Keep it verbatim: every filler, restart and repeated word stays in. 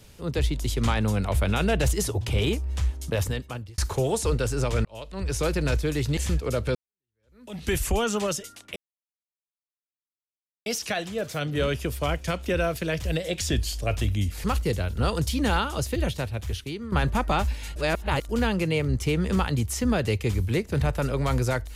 unterschiedliche Meinungen aufeinander. Das ist okay. Das nennt man Diskurs und das ist auch in Ordnung. Es sollte natürlich nicht oder persönlich werden. Und bevor sowas eskaliert, haben wir euch gefragt, habt ihr da vielleicht eine Exit-Strategie? Was macht ihr dann? Ne? Und Tina aus Filderstadt hat geschrieben, mein Papa, er hat unangenehmen Themen immer an die Zimmerdecke geblickt und hat dann irgendwann gesagt,